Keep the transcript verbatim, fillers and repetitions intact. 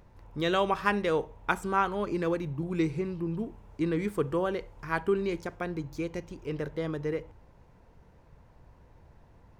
ñalawma hande o Asman o ina waɗi duule hendu ndu ina wifa doole ha tolni e capanɗe jeetati e nder temedere